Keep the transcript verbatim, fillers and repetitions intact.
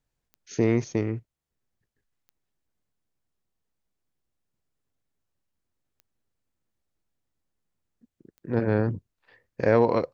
Sim, sim. É, é,